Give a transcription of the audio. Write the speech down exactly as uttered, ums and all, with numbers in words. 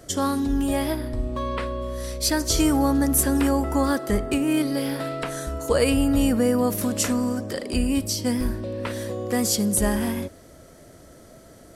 庄严，想起我们曾有过的依恋，回忆你为我付出的一切，但现在